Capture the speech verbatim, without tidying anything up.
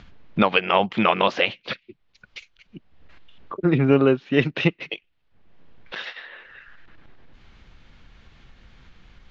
No, pues no, no, no sé. ¿Cuáles son las siete?